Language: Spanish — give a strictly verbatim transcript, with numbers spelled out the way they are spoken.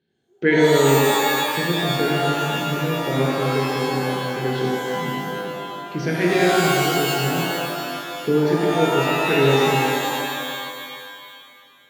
Pero, siendo sincero, no no me gustaba tanto como por eso, mm, quizás ella era la mejor persona, todo ese tipo de cosas, pero eso no.